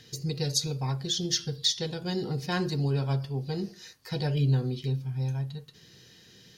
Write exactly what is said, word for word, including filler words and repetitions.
ist mit der slowakischen Schriftstellerin und Fernsehmoderatorin Katarina Michel verheiratet.